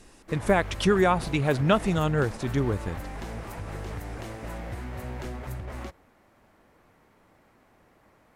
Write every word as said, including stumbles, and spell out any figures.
In fact, curiosity has nothing on earth to do with it.